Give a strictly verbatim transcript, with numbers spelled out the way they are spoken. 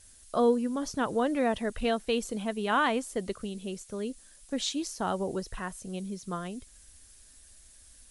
"Oh, you must not wonder at her pale face and heavy eyes," said the queen hastily, for she saw what was passing in his mind.